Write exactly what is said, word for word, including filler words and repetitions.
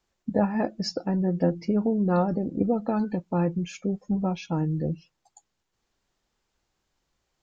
Daher ist eine Datierung nahe dem Übergang der beiden Stufen wahrscheinlich.